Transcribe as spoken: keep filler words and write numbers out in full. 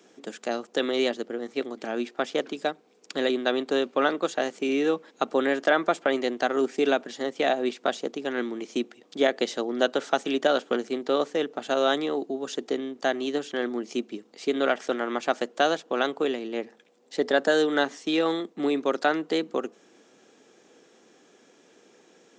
que adopte medidas de prevención contra la avispa asiática, el Ayuntamiento de Polanco se ha decidido a poner trampas para intentar reducir la presencia de avispa asiática en el municipio, ya que según datos facilitados por el ciento doce, el pasado año hubo setenta nidos en el municipio, siendo las zonas más afectadas Polanco y La Hilera. Se trata de una acción muy importante porque